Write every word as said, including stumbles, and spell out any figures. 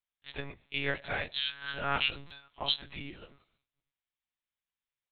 ten eertijds razend als de dieren.